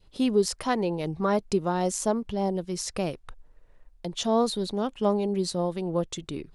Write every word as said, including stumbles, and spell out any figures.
He was cunning and might devise some plan of escape, and Charles was not long in resolving what to do.